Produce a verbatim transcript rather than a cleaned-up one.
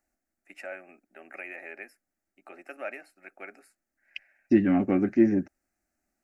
ficha de un, de un rey de ajedrez y cositas varias, recuerdos. Sí, yo me acuerdo que hice